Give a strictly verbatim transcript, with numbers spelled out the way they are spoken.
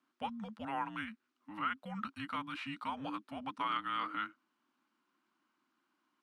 पद्म पुराण में वैकुंठ एकादशी का महत्व बताया गया है।